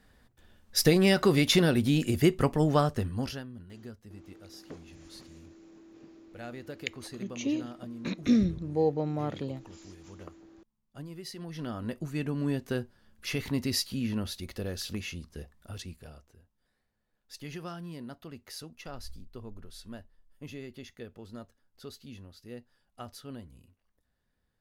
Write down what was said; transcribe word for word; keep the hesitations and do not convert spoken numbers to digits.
Stejně jako většina lidí, i vy proplouváte mořem negativity a stížností. Právě tak, jako si ryba možná ani neuvědomuje, klopuje voda. Ani vy si možná neuvědomujete všechny ty stížnosti, které slyšíte a říkáte. Stěžování je natolik součástí toho, kdo jsme, že je těžké poznat, co stížnost je a co není.